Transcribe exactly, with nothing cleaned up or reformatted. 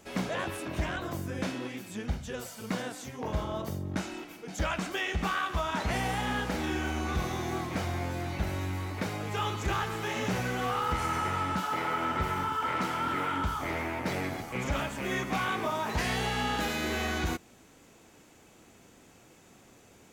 That's the kind of thing we do just to mess you up. Judge me by my hairdo. Don't judge me at all. Judge me by my hairdo.